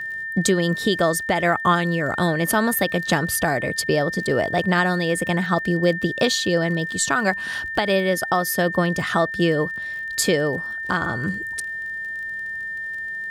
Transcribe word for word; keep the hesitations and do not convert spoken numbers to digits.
doing Kegels better on your own. It's almost like a jump starter to be able to do it. Like, not only is it going to help you with the issue and make you stronger, but it is also going to help you to um,